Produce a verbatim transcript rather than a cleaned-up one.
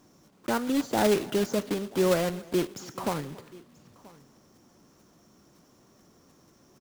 Ramli Sarip, Josephine Teo and Babes Conde.